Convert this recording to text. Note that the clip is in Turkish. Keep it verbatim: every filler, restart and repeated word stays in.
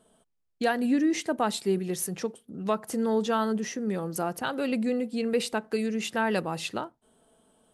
Yani yürüyüşle başlayabilirsin. Çok vaktinin olacağını düşünmüyorum zaten. Böyle günlük yirmi beş dakika yürüyüşlerle başla.